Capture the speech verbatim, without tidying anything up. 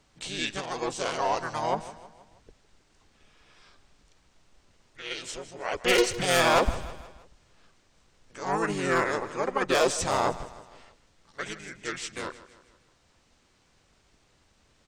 key time was that on and off? It's for my base path. Go over here, go to my desktop. I can use dictionary.